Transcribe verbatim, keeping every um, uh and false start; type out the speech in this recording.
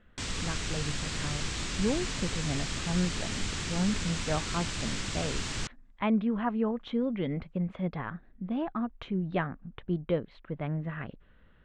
laughed Lady Clotilde. "You're sitting in a convent, wanting your husband safe, and you have your children to consider. They are too young to be dosed with anxiety."